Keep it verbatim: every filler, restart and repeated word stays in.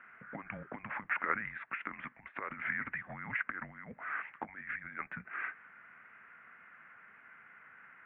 Quando, quando fui buscar é isso que estamos a começar a ver, digo eu, espero eu, como é evidente.